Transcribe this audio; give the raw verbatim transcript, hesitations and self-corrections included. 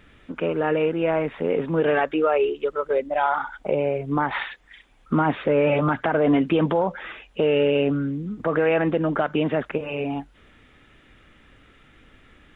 que la alegría es, es muy relativa y yo creo que vendrá eh, más más eh, más tarde en el tiempo, eh, porque obviamente nunca piensas que